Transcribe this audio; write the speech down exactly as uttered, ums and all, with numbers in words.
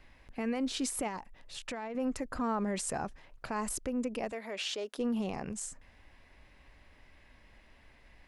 And then she sat, striving to calm herself, clasping together her shaking hands.